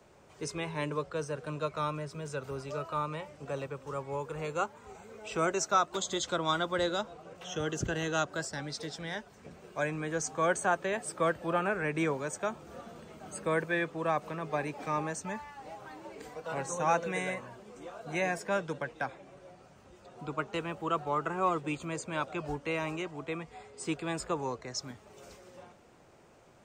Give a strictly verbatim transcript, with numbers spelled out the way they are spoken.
इसमें हैंडवर्क का जरकन का काम है, इसमें जरदोजी का काम है, गले पे पूरा वर्क रहेगा। शर्ट इसका आपको स्टिच करवाना पड़ेगा। शर्ट इसका रहेगा आपका सेमी स्टिच में है। और इनमें जो स्कर्ट्स आते हैं, स्कर्ट पूरा ना रेडी होगा इसका। स्कर्ट पे भी पूरा आपका ना बारीक काम है इसमें। और साथ में ये है इसका दुपट्टा। दुपट्टे में पूरा बॉर्डर है और बीच में इसमें आपके बूटे आएंगे। बूटे में सीक्वेंस का वर्क है इसमें।